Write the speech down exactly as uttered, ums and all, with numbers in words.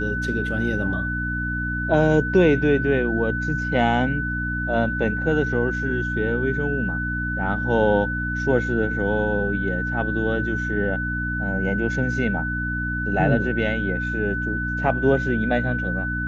这个专业的吗？呃，对对对，我之前呃本科的时候是学微生物嘛，然后硕士的时候也差不多就是嗯、呃研究生系嘛，来了这嗯。边也是就差不多是一脉相承的。